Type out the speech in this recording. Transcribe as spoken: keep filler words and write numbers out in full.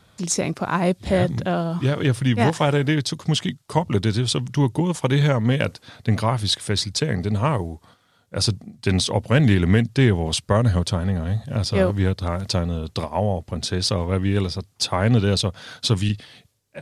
digitalisering på iPad. Ja, og, ja, ja fordi ja. hvorfor er det det? Så måske koble det til. Så du har gået fra det her med, at den grafiske facilitering, den har jo, altså dens oprindelige element, det er vores børnehavetegninger, ikke? Altså jo. Vi har tegnet drager og prinsesser og hvad vi ellers har tegnet der, så, så vi